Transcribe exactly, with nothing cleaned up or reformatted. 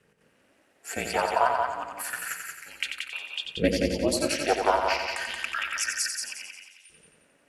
Für Japan wurden fünf U-Boote, welche im russisch-japanischen Krieg eingesetzt wurden.